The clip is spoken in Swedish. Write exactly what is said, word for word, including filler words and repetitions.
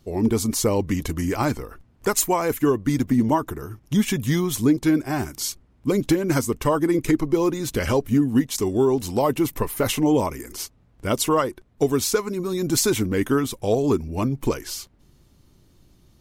Orm doesn't sell B two B either. That's why if you're a B two B marketer, you should use LinkedIn ads. LinkedIn has the targeting capabilities to help you reach the world's largest professional audience. That's right. Over seventy million decision makers all in one place.